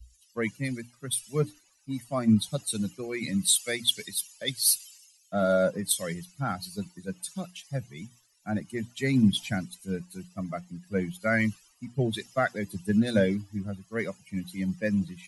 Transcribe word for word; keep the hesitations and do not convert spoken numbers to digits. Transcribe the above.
break-in with Chris Wood. He finds Hudson-Odoi in space, but his pace, uh, it's, sorry, his pass is a, is a touch heavy, and it gives James chance to, to come back and close down. He pulls it back, though, to Danilo, who has a great opportunity and bends his